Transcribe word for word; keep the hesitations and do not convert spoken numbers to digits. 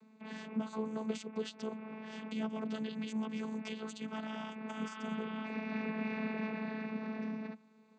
ma fue un hombre supuesto, y abordan el mismo avión que los llevará a Estambul.